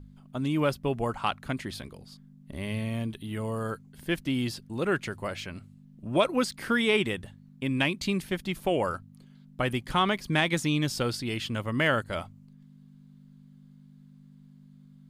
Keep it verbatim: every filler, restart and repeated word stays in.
on the U S Billboard Hot Country Singles. And your fifties literature question. What was created in nineteen fifty-four by the Comics Magazine Association of America?